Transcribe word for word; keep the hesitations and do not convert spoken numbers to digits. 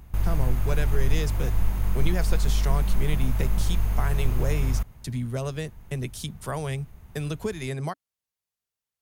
or whatever it is. But when you have such a strong community, they keep finding ways to be relevant and to keep growing in liquidity. And the market